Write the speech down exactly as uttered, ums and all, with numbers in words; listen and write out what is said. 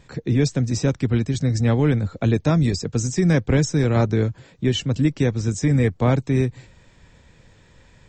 Ёсць там дзесяткі палітычных зняволеных, але там ёсць апазіцыйная прэса і радыё, ёсць шматлікія апазіцыйныя партыі,